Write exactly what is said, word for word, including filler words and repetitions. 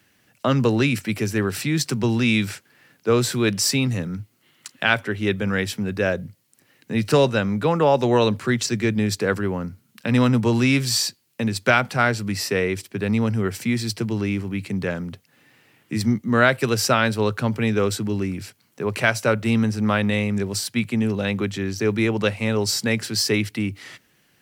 unbelief because they refused to believe those who had seen him after he had been raised from the dead. And he told them, go into all the world and preach the good news to everyone. Anyone who believes and is baptized will be saved, but anyone who refuses to believe will be condemned. These miraculous signs will accompany those who believe. They will cast out demons in my name. They will speak in new languages. They will be able to handle snakes with safety.